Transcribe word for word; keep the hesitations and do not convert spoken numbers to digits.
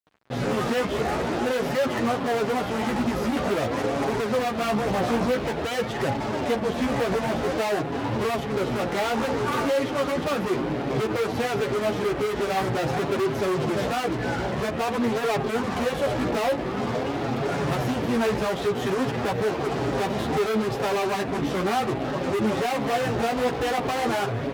trezentos nós para fazer uma cirurgia de vesícula, para fazer uma, uma, uma cirurgia ortopédica, que é possível fazer num hospital próximo da sua casa, e é isso que nós vamos fazer. O doutor César, que é o nosso diretor-geral da Secretaria de Saúde do Estado, já estava me relatando que esse hospital, assim que finalizar o centro cirúrgico, que está esperando instalar o ar-condicionado, ele já vai entrar no Opera Paraná.